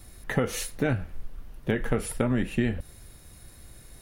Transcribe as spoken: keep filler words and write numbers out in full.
Koster. Det kostar mycket.